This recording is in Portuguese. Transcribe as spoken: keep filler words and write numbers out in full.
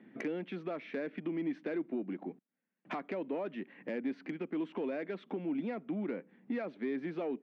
vacantes da chefe do Ministério Público. Raquel Dodge é descrita pelos colegas como linha dura e, às vezes, ao